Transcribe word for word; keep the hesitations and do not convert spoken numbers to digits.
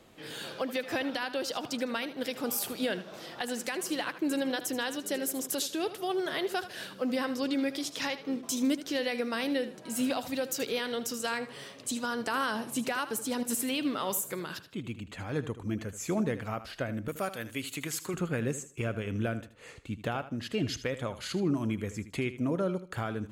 Und wir können dadurch auch die Gemeinden rekonstruieren. Also ganz viele Akten sind im Nationalsozialismus zerstört worden einfach. Und wir haben so die Möglichkeiten, die Mitglieder der Gemeinde, sie auch wieder zu ehren und zu sagen, sie waren da, sie gab es, die haben das Leben ausgemacht. Die digitale Dokumentation der Grabsteine bewahrt ein wichtiges kulturelles Erbe im Land. Die Daten stehen später auch Schulen, Universitäten oder lokalen